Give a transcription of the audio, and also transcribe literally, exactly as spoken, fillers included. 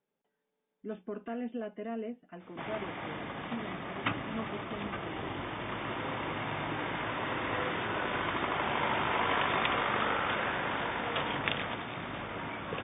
Los portales laterales, al contrario que el ábside anterior, no poseen columnas.